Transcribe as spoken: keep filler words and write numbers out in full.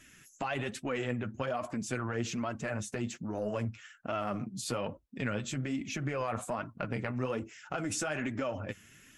fight its way into playoff consideration. Montana State's rolling. Um, so, you know, it should be, should be a lot of fun. I think I'm really, I'm excited to go.